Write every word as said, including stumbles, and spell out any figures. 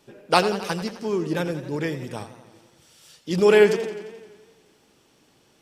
나는 반딧불이라는 노래입니다. 이 노래를 듣고